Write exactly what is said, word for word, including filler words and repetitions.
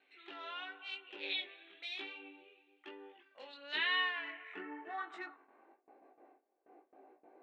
Longing in me, oh life, won't you